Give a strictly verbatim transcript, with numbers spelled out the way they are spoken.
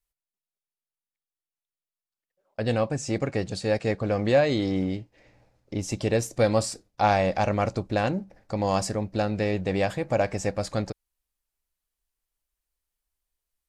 Oye, no, pues sí, porque yo soy de aquí de Colombia y, y si quieres podemos eh, armar tu plan, como hacer un plan de, de viaje para que sepas cuánto...